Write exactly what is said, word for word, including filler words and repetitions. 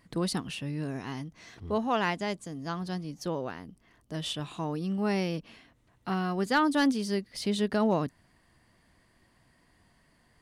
多想随遇而安。不过后来在整张专辑做完的时候，因为呃，我这张专辑是其实跟我